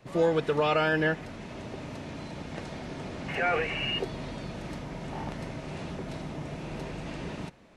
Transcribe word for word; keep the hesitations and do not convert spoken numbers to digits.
Four with the wrought iron there. Copy.